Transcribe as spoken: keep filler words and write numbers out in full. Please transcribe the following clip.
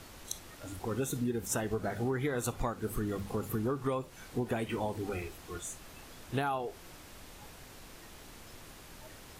As of course, that's the beauty of Cyberback, and we're here as a partner for you, of course, for your growth. We'll guide you all the way, of course. Now,